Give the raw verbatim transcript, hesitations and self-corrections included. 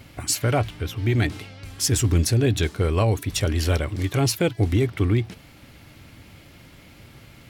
transferat pe subimentii. Se subînțelege că la oficializarea unui transfer, obiectul lui